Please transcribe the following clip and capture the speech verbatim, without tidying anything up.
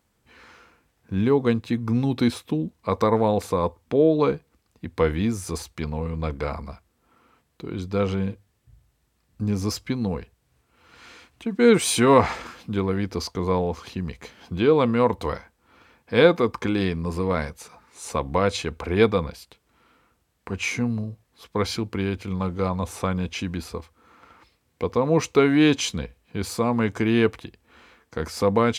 Легонький гнутый стул оторвался от пола и повис за спиной у Нагана. То есть даже не за спиной. — Теперь все, — деловито сказал алхимик. — Дело мертвое. Этот клей называется собачья преданность. — Почему? — спросил приятель Нагана Саня Чибисов. — Потому что вечный и самый крепкий, как собачья